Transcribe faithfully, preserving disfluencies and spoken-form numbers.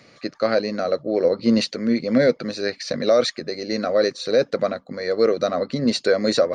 kahe linnale kuuluva kinnistu müügi mõjutamiseks ja Milarski tegi linnavalitsusele ettepaneku müüa Võru tänava kinnistu ja mõisavahel